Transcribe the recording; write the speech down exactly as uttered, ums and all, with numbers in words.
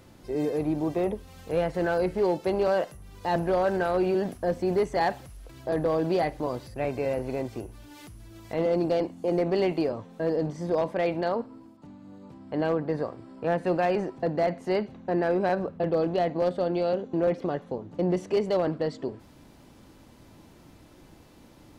uh, rebooted. Yeah, so now if you open your app drawer, now you'll uh, see this app uh, Dolby Atmos right here, as you can see, and then you can enable it here. Uh, this is off right now, and now it is on. Yeah, so guys, uh, that's it. And now you have a Dolby Atmos on your Android smartphone. In this case, the OnePlus two.